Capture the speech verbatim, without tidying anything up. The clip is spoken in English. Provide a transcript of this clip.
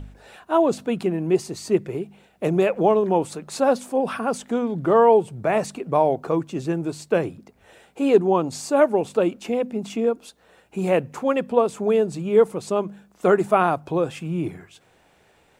I was speaking in Mississippi and met one of the most successful high school girls basketball coaches in the state. He had won several state championships. He had twenty plus wins a year for some thirty-five plus years.